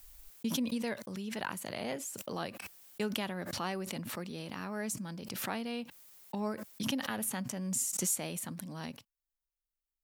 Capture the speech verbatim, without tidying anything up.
You can either leave it as it is, like you'll get a reply within forty-eight hours, Monday to Friday, or you can add a sentence to say something like,